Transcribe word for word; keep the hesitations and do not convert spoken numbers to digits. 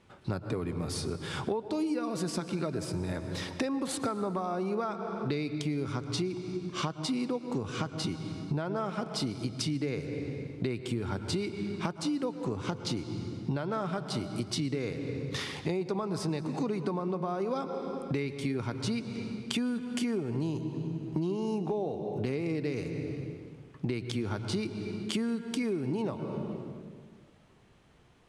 なっております。お問い合わせ先がですね、天物館の場合は ゼロきゅうはち はちろくはち ななはちいちゼロ ゼロきゅうはち はちろくはち ななはちいちゼロ、えー、糸満ですね、くくる糸満の場合は ゼロきゅうはち きゅうきゅうに にごゼロゼロ ゼロきゅうはち きゅうきゅうに の